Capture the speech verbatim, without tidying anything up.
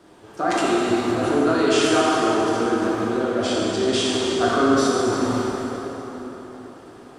Taki daje światło, które wiele właśnie gdzieś na końcu